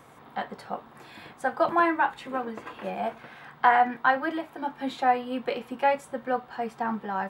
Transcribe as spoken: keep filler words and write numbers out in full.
at the top. So I've got my Enrapture rollers here. Um, I would lift them up and show you, but if you go to the blog post down below,